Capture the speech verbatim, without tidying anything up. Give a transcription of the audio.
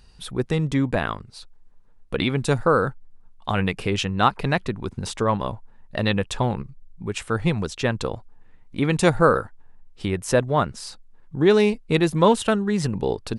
within due bounds. But even to her, on an occasion not connected with Nostromo, and in a tone which for him was gentle, even to her, he had said once, "Really, it is most unreasonable to